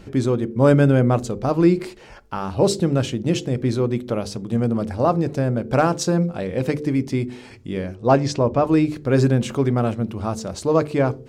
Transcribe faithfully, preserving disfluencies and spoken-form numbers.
epizóde. Moje meno je Marcel Pavlík a hosťom našej dnešnej epizódy, ktorá sa bude venovať hlavne téme práce a jej efektivity, je Ladislav Pavlík, prezident školy manažmentu há cé á Slovakia.